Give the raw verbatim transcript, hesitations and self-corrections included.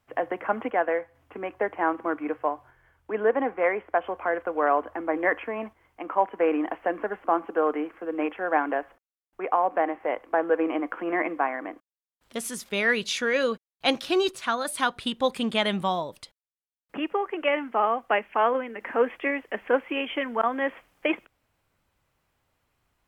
as they come together to make their towns more beautiful. We live in a very special part of the world, and by nurturing and cultivating a sense of responsibility for the nature around us, we all benefit by living in a cleaner environment. This is very true. And can you tell us how people can get involved? People can get involved by following the Coasters Association Wellness Facebook